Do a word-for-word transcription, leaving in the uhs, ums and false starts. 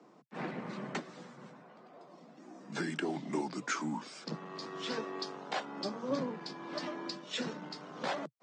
They don't know the truth.